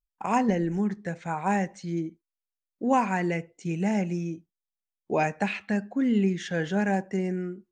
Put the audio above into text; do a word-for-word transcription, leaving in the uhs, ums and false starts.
على المرتفعات وعلى التلال وتحت كل شجرة